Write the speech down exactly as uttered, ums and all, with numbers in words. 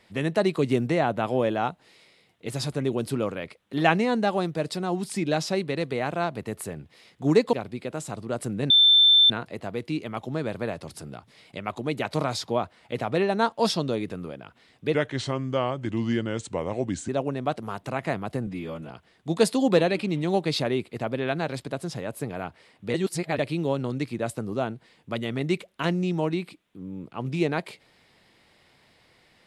denetariko jendea dagoela, ez esaten digu entzule horrek. Lanean dagoen pertsona utzi lasai bere beharra betetzen. Gureko garbiketa arduratzen den eta beti emakume berbera etortzen da. Emakume jatorraskoa, eta bere lana oso ondo egiten duena. Berak esan da, dirudienez, badago bizi lagunen bat matraka ematen diona. Guk ez dugu berarekin inongo kexarik, eta bere lana errespetatzen saiatzen gara. Bere jutzekarekingo nondik idazten dudan, baina hemendik animorik mm, handienak